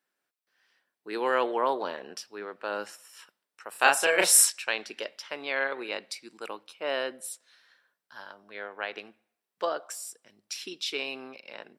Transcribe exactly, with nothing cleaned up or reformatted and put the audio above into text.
we were a whirlwind. We were both professors trying to get tenure. We had two little kids. Um, we were writing books and teaching and